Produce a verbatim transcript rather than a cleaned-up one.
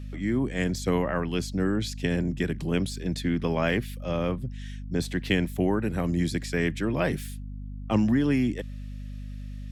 you, and so our listeners can get a glimpse into the life of Mister Ken Ford and how music saved your life. I'm really